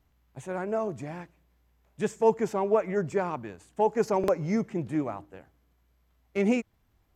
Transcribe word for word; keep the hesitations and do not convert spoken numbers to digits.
I said, I know, Jack. Just focus on what your job is. Focus on what you can do out there. And he